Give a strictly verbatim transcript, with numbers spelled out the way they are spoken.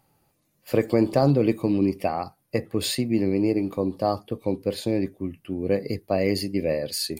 Frequentando le comunità è possibile venire in contatto con persone di culture e paesi diversi.